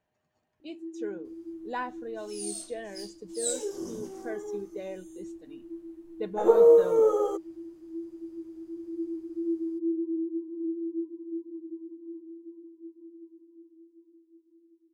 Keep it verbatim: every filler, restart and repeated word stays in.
It's true, life really is generous to those who pursue their destiny. The boy, though.